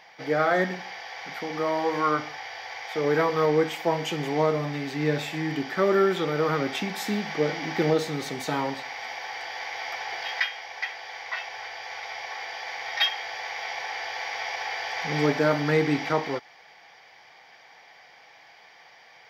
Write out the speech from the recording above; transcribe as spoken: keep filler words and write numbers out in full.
guide, which we'll go over. So we don't know which functions what on these E S U decoders, and I don't have a cheat sheet, but you can listen to some sounds. Sounds like that may be coupler.